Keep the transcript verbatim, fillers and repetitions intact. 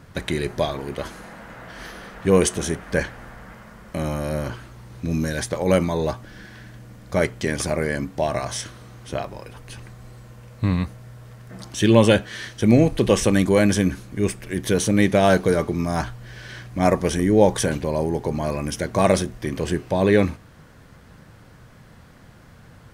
kilpailuita, joista sitten ää, mun mielestä olemalla kaikkien sarjojen paras sä voitat sen. Hmm. Silloin se, se muuttui tuossa niin kuin ensin just itse asiassa niitä aikoja, kun mä, mä rupesin juokseen tuolla ulkomailla, niin sitä karsittiin tosi paljon.